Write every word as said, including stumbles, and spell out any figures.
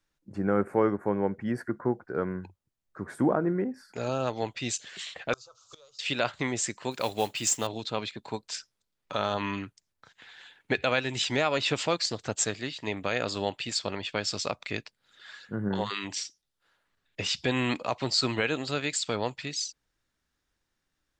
die neue Folge von One Piece geguckt. Ähm, guckst du Animes? Ah, One Piece. Also ich habe früher echt viele Animes geguckt, auch One Piece, Naruto habe ich geguckt. Ähm, Mittlerweile nicht mehr, aber ich verfolge es noch tatsächlich nebenbei. Also One Piece, weil ich weiß, was abgeht. Mhm. Und ich bin ab und zu im Reddit unterwegs bei One Piece.